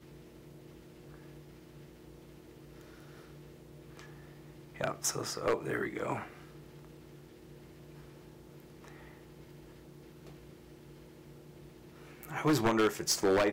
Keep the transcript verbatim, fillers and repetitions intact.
Yeah, so, so, oh, there we go. I always wonder if it's the light